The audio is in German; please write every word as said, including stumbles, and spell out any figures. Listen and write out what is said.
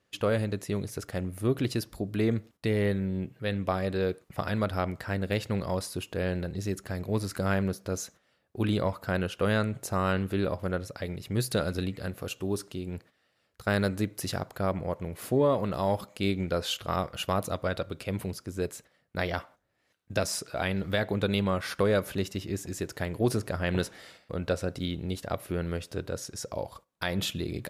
Steuerhinterziehung ist das kein wirkliches Problem, denn wenn beide vereinbart haben, keine Rechnung auszustellen, dann ist jetzt kein großes Geheimnis, dass Uli auch keine Steuern zahlen will, auch wenn er das eigentlich müsste. Also liegt ein Verstoß gegen dreihundertsiebzig Abgabenordnung vor und auch gegen das Stra- Schwarzarbeiterbekämpfungsgesetz. Naja, dass ein Werkunternehmer steuerpflichtig ist, ist jetzt kein großes Geheimnis und dass er die nicht abführen möchte, das ist auch einschlägig.